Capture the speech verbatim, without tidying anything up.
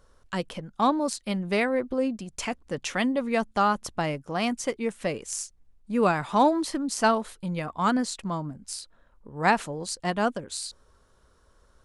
I can almost invariably detect the trend of your thoughts by a glance at your face. You are Holmes himself in your honest moments, Raffles at others.